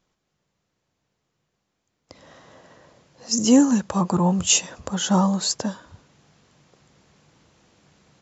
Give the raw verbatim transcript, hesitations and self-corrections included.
сделай погромче пожалуйста